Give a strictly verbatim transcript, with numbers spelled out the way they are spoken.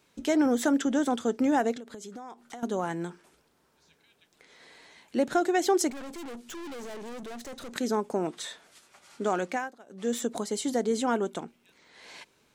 Nous nous sommes tous deux entretenus avec le président Erdogan. Les préoccupations de sécurité de tous les alliés doivent être prises en compte dans le cadre de ce processus d'adhésion à l'OTAN.